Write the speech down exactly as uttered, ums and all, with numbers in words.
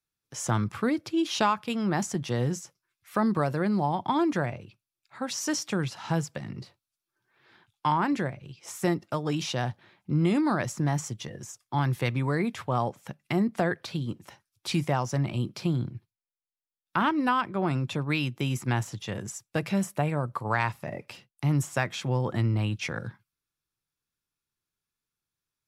some pretty shocking messages from brother-in-law Andre, her sister's husband. Andre sent Alicia numerous messages on February twelfth and thirteenth, two thousand eighteen. I'm not going to read these messages because they are graphic and sexual in nature.